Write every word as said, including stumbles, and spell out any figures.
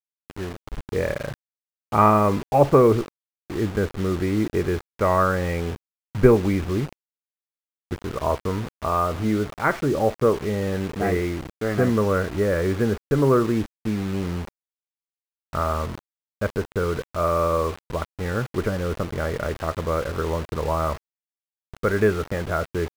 Yeah. Um, also, in this movie, it is starring Bill Weasley, which is awesome. Uh, he was actually also in nice. a Very similar, nice. yeah, he was in a similarly themed um, episode of Black Mirror, which I know is something I, I talk about every once in a while. But it is a fantastic